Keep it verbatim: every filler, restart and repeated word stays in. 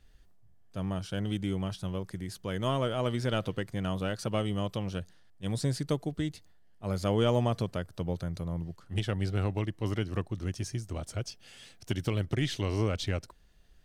Tam máš Nvidiu, máš tam veľký displej. No ale, ale vyzerá to pekne naozaj. Ak sa bavíme o tom, že nemusím si to kúpiť, ale zaujalo ma to, tak to bol tento notebook. Mišo, my sme ho boli pozrieť v roku dvetisícdvadsať, vtedy to len prišlo zo začiatku.